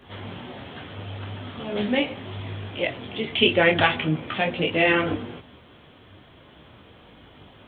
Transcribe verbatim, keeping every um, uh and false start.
Bear with me. Yeah, just keep going back and total it down.